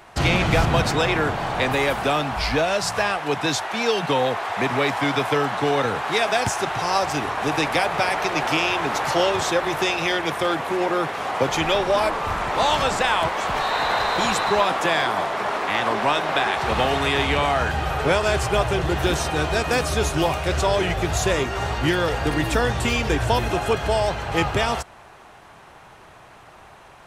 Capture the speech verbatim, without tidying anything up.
Game got much later, and they have done just that with this field goal midway through the third quarter. Yeah, that's the positive, that they got back in the game. It's close, everything here in the third quarter. But you know what? Ball is out. He's brought down. And a run back of only a yard. Well, that's nothing but just, uh, that, that's just luck. That's all you can say. You're the return team. They fumbled the football. It bounced.